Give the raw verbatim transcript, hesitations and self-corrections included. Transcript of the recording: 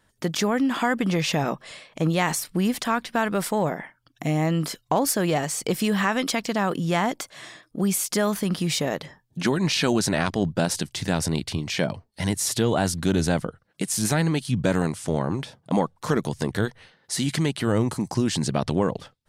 The Jordan Harbinger Show. And yes, we've talked about it before. And also, yes, if you haven't checked it out yet, we still think you should. Jordan's show was an Apple Best of two thousand eighteen show, and it's still as good as ever. It's designed to make you better informed, a more critical thinker, so you can make your own conclusions about the world.